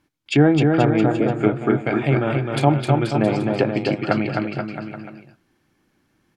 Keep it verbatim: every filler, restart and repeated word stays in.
During the Premier of Rupert Hamer, Tom Tom was named Deputy Premier.